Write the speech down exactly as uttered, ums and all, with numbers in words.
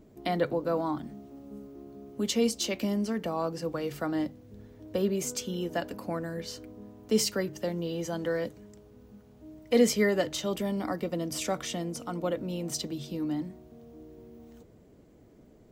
and it will go on. We chase chickens or dogs away from it. Babies teethe at the corners. They scrape their knees under it. It is here that children are given instructions on what it means to be human.